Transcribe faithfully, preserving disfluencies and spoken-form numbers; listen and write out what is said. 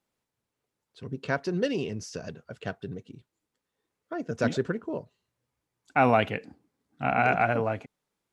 So it'll be Captain Minnie instead of Captain Mickey. I think that's actually pretty cool. I like it. I, I, I like it.